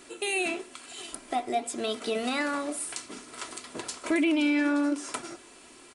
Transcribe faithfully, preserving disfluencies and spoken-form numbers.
But let's make your nails. Pretty nails.